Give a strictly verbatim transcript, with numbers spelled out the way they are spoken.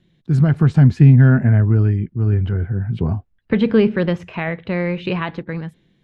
This is my first time seeing her, and I really, really enjoyed her as well. Particularly for this character, she had to bring this